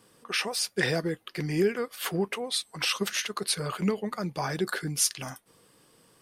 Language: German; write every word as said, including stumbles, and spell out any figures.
Das Obergeschoss beherbergt Gemälde, Fotos und Schriftstücke zur Erinnerung an beide Künstler.